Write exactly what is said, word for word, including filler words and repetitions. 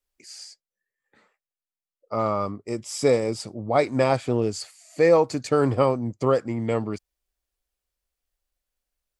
Um, it says white nationalists failed to turn out in threatening numbers.